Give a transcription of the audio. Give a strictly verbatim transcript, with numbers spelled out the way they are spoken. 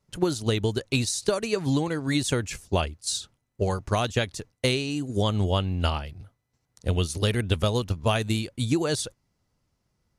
was labeled A Study of Lunar Research Flights, or Project A one one nine, and was later developed by the U S